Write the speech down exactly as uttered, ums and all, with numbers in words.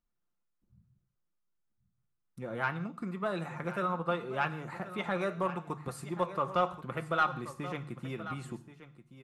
يعني ممكن دي بقى الحاجات اللي انا بضيع، يعني ح- في حاجات برضو كنت، بس دي بطلتها، كنت بحب العب بلاي ستيشن كتير، بيسو.